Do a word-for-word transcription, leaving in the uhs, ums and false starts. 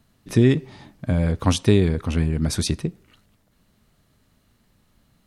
Euh, quand j'étais, quand j'avais ma société,